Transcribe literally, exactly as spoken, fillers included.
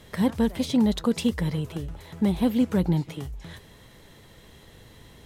घर पर fishing net को ठीक कर रही थी। मैं हेवली प्रेग्नेंट थी।